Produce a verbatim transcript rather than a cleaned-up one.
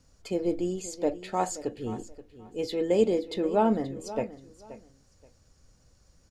Activity spectroscopy is related to Raman spectroscopy.